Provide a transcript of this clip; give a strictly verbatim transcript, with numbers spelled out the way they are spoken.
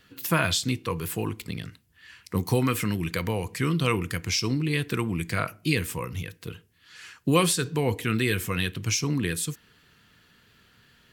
Ett tvärsnitt av befolkningen. De kommer från olika bakgrund, har olika personligheter och olika erfarenheter. Oavsett bakgrund, erfarenhet och personlighet så